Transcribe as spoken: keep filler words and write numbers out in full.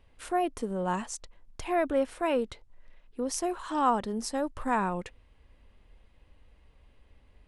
Afraid to the last, terribly afraid. You were so hard and so proud.